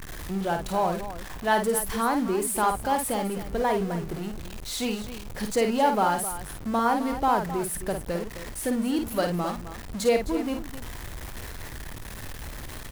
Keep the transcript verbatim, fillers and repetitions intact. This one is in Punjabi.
ਰਾਠੌਰ ਰਾਜਸਥਾਨ ਦੇ ਸਾਬਕਾ ਸੈਨਿਕ ਭਲਾਈ ਮੰਤਰੀ ਸ਼੍ਰੀ ਖਚਰੀਆਵਾਸ, ਮਾਲ ਵਿਭਾਗ ਦੇ ਸਕੱਤਰ ਸੰਦੀਪ ਵਰਮਾ, ਜੈਪੁਰ ਦੇ